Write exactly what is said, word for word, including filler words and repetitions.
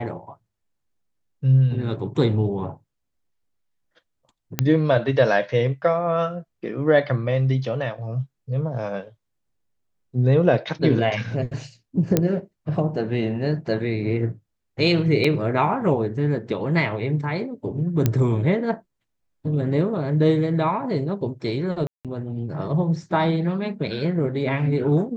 độ, nên là cũng tùy mùa. Nhưng mà đi Đà Lạt thì em có kiểu recommend đi chỗ nào không? Nếu mà nếu là khách Đà du lịch. Lạt không, tại vì tại vì em thì em ở đó rồi, nên là chỗ nào em thấy nó cũng bình thường hết á. Nhưng mà nếu mà anh đi lên đó thì nó cũng chỉ là mình ở homestay nó mát mẻ, rồi đi ăn đi uống